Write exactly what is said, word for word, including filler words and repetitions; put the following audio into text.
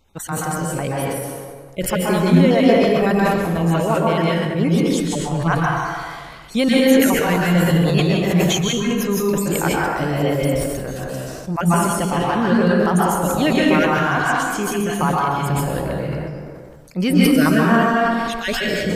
Was das heißt. Jetzt hat sie hier gehört von der Sauer, der Milch gesprochen hat. Hier nennt sie auch ein Phänomen im Schulbezug, das sie aktuell testet. Um was es sich dabei handelt und was das bei ihr gemacht hat, zieht sie sofort in dieser Folge. In diesem Zusammenhang spreche ich